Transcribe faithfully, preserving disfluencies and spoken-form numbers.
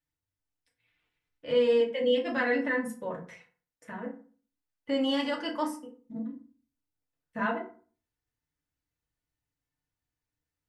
Eh, tenía que pagar el transporte, ¿sabes? Tenía yo que cocinar, ¿sabes?